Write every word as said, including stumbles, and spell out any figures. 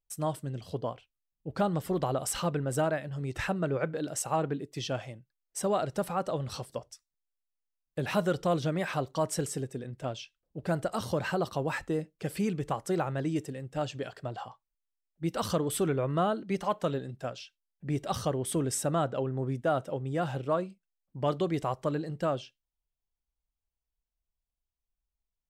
أصناف من الخضار، وكان مفروض على أصحاب المزارع إنهم يتحملوا عبء الأسعار بالاتجاهين سواء ارتفعت أو انخفضت. الحظر طال جميع حلقات سلسلة الإنتاج، وكان تأخر حلقة واحدة كفيل بتعطيل عملية الإنتاج بأكملها. بيتأخر وصول العمال بيتعطل الإنتاج، بيتأخر وصول السماد أو المبيدات أو مياه الري برضو بيتعطل الإنتاج.